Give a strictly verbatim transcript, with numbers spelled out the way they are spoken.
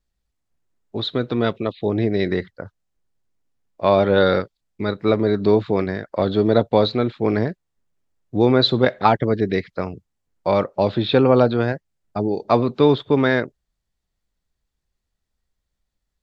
उसमें तो मैं अपना फोन ही नहीं देखता। और अ, मतलब मेरे दो फोन हैं, और जो मेरा पर्सनल फोन है वो मैं सुबह आठ बजे देखता हूँ। और ऑफिशियल वाला जो है, अब वो- अब तो उसको मैं